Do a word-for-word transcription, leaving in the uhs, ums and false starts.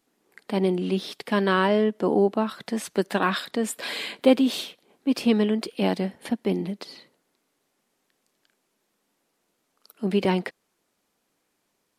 deinen Lichtkanal beobachtest, betrachtest, der dich mit Himmel und Erde verbindet. Und wie dein